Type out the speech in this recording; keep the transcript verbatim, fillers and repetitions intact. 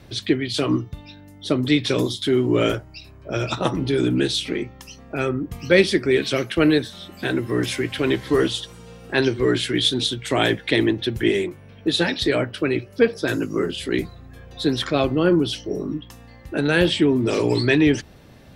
Just give you some some details to uh, uh, undo the mystery. Um, basically, it's our twentieth anniversary, twenty-first anniversary since the tribe came into being. It's actually our twenty-fifth anniversary since Cloud nine was formed. And as you'll know, or many of